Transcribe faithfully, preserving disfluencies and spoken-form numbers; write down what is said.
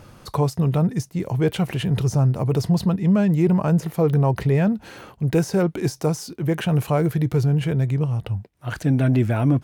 kosten und dann ist die auch wirtschaftlich interessant. Aber das muss man immer in jedem Einzelfall genau klären und deshalb ist das wirklich eine Frage für die persönliche Energieberatung. Macht denn dann die Wärme